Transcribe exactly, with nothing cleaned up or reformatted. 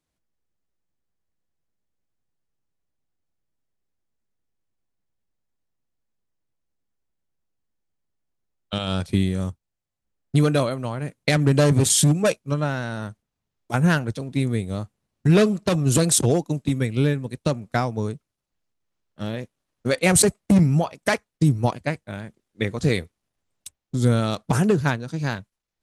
Ờ, thì ờ, như ban đầu em nói đấy, em đến đây với sứ mệnh đó là bán hàng được trong công ty mình, ờ, nâng tầm doanh số của công ty mình lên một cái tầm cao mới. Đấy. Vậy em sẽ tìm mọi cách, tìm mọi cách đấy, để có thể ờ, bán được hàng cho khách hàng.